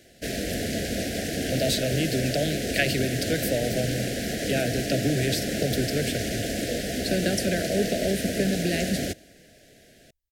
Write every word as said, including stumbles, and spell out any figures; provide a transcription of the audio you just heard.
Want als ze dat niet doen, dan krijg je weer die terugval van... ja, de taboe is, komt weer terug, zeg maar. Zodat we er open over kunnen blijven.